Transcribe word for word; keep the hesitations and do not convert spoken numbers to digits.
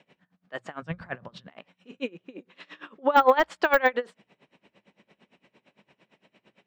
That sounds incredible, Janae. Well, let's start our discussion.